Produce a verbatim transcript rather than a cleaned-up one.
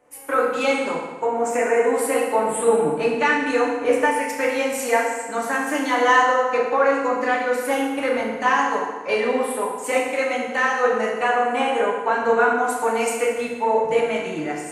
viendo cómo se reduce el consumo. En cambio, estas experiencias nos han señalado que por el contrario se ha incrementado el uso, se ha incrementado el mercado negro cuando vamos con este tipo de medidas.